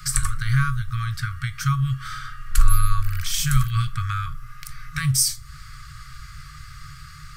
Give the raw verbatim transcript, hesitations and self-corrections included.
That's what they have. They're going to have big trouble. Um, sure, we'll help them out. Thanks.